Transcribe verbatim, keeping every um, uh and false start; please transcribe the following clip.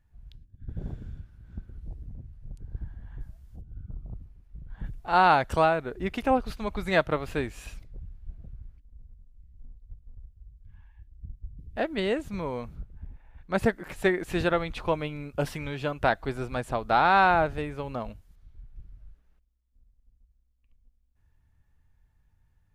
Ah, claro. E o que que ela costuma cozinhar pra vocês? É mesmo? Mas você geralmente comem, assim, no jantar, coisas mais saudáveis ou não?